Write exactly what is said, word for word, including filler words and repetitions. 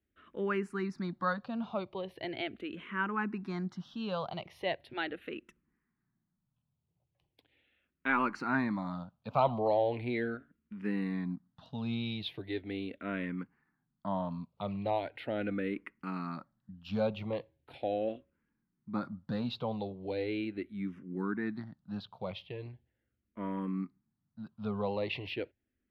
always leaves me broken, hopeless, and empty. How do I begin to heal and accept my defeat? Alex, I am, uh, if I'm wrong here, then please forgive me. I am, um, I'm not trying to make a judgment call, but based on the way that you've worded this question, um, the relationship